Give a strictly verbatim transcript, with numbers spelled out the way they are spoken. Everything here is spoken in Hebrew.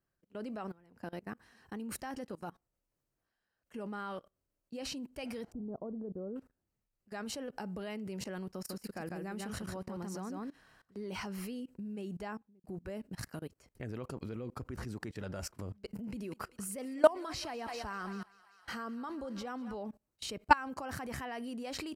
לא דיברנו עליהם כרגע, אני מופתעת לטובה. כלומר, יש אינטגריטי מאוד גדול, גם של הברנדים של הנוטרסופטיקל, וגם של חברות המזון, להביא מידע מגובה מחקרית. כן, זה לא כפית חיזוקית של הדס כבר. בדיוק. זה לא מה שהיה פעם. הממבו ג'מבו, שפעם כל אחד יכל להגיד, יש לי